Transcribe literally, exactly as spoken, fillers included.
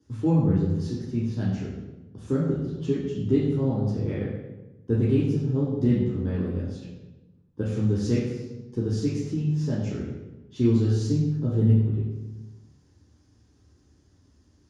Reformers of the sixteenth century affirmed that the Church did fall into error, that the gates of hell did prevail against her, that from the sixth to the sixteenth century she was a sink of iniquity.